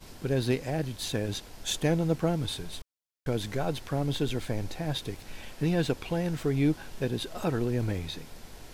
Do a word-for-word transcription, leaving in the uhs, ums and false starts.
But as the adage says, stand on the promises, because God's promises are fantastic, and he has a plan for you that is utterly amazing.